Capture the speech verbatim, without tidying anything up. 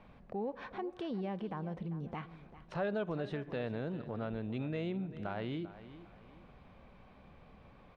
함께 이야기 나눠드립니다. 사연을 보내실 때는 원하는 닉네임, 나이,